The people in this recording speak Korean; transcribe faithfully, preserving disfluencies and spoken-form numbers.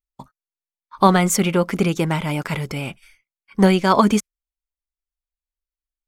엄한 소리로 그들에게 말하여 가로되 너희가 어디서